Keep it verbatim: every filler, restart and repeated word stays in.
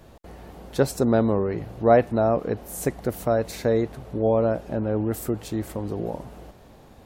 Just a memory. Right now it's signified shade, water and a refugee from the war.